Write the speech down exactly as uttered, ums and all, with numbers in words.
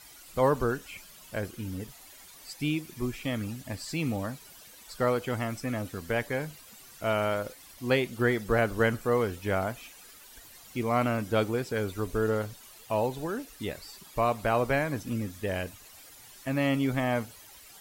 Thora Birch as Enid, Steve Buscemi as Seymour, Scarlett Johansson as Rebecca, uh, late great Brad Renfro as Josh, Ilana Douglas as Roberta Allsworth, yes, Bob Balaban as Enid's dad, and then you have